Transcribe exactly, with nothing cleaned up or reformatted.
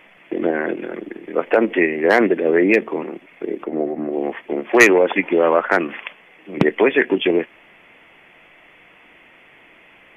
una, una bastante grande, la veía con eh, como, como con fuego, así que va bajando. Y después se escucha que